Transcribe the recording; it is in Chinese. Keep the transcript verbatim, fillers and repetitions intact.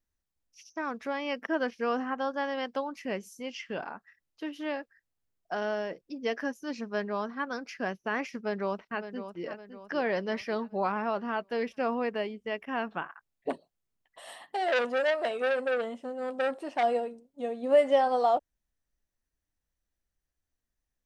上专业课的时候，他都在那边东扯西扯，就是呃一节课四十分钟，他能扯三十分钟他自己个人的生活，还有他对社会的一些看法。哎，我觉得每个人的人生中都至少有有一位这样的老师。